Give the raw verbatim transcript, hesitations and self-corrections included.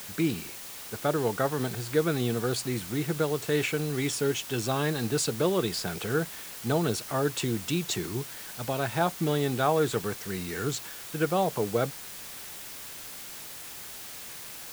B. The federal government has given the university's Rehabilitation, Research, Design, and Disability Center, known as R two D two, about a half million dollars over three years to develop a web